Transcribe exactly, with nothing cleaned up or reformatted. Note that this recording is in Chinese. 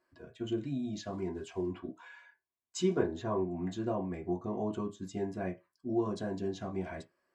的，就是利益上面的冲突。基本上我们知道美国跟欧洲之间在乌俄战争上面还